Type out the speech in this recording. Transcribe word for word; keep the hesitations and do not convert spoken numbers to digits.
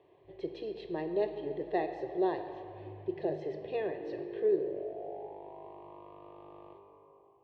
to teach my nephew the facts of life because his parents are prude.